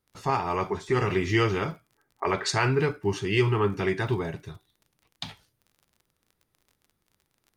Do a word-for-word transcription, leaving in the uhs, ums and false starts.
Pel que fa a la qüestió religiosa, Alexandre posseïa una mentalitat oberta.